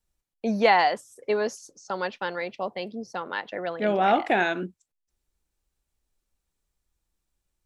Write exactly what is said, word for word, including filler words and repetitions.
Yes, it was so much fun, Rachel. Thank you so much. I really You're welcome. It.